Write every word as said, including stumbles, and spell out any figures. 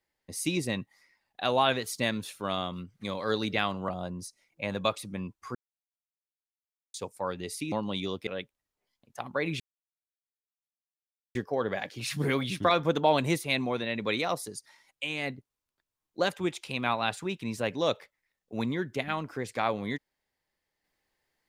the season, a lot of it stems from, you know, early down runs, and the Bucs have been pretty so far this season. Normally you look at like Tom Brady's your quarterback. You should, you should probably put the ball in his hand more than anybody else's. And Leftwich came out last week and he's like, look, when you're down Chris Godwin, when you're